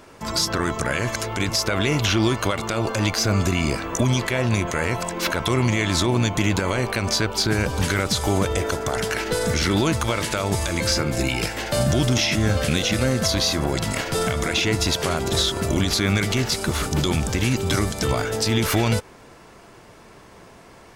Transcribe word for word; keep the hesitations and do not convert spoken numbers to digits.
Стройпроект представляет жилой квартал «Александрия». Уникальный проект, в котором реализована передовая концепция городского экопарка. Жилой квартал «Александрия». Будущее начинается сегодня. Обращайтесь по адресу: улица Энергетиков, дом три, дробь два. Телефон